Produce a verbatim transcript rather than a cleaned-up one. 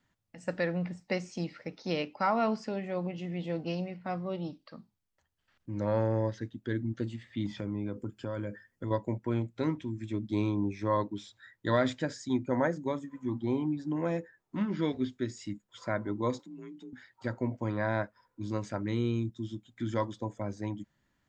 essa pergunta específica, que é: qual é o seu jogo de videogame favorito? Nossa, que pergunta difícil, amiga, porque olha, eu acompanho tanto videogame, jogos. Eu acho que assim, o que eu mais gosto de videogames não é um jogo específico, sabe? Eu gosto muito de acompanhar os lançamentos, o que que os jogos estão fazendo